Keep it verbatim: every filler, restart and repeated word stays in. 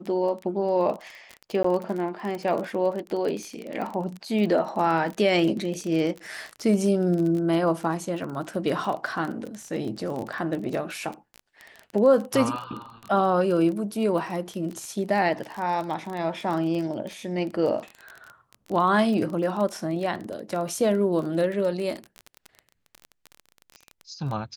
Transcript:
多，不过就可能看小说会多一些。然后剧的话，电影这些最近没有发现什么特别好看的，所以就看的比较少。不过最近啊，呃有一部剧我还挺期待的，它马上要上映了，是那个王安宇和刘浩存演的，叫《陷入我们的热恋》。是吗？